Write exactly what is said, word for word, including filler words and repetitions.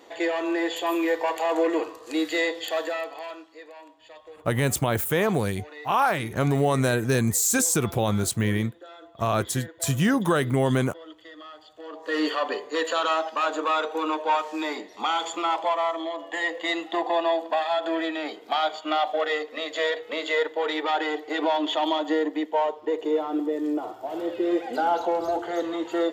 against my family. I am the one that, that insisted upon this meeting. Uh, to, to you, Greg Norman,